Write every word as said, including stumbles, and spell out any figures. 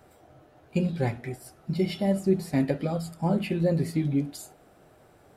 In practice, just as with Santa Claus, all children receive gifts.